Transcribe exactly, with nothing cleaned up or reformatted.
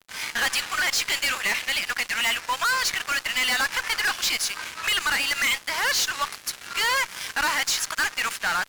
غادي يكونوا هادشي كنديروه لها حنا لانه كنديروا لها الكوماج كنقولوا درنا لها لاكاب كنديروا لها كلشي هادشي. من المراه الا ما عندهاش الوقت كاع راه هادشي تقدر ديرو في دارها